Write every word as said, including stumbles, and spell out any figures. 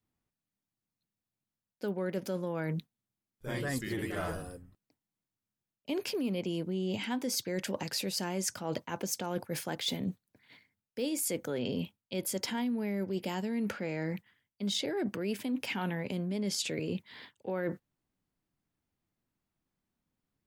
The word of the Lord. Thanks, Thanks be to God. In community, we have this spiritual exercise called apostolic reflection. Basically, it's a time where we gather in prayer and share a brief encounter in ministry or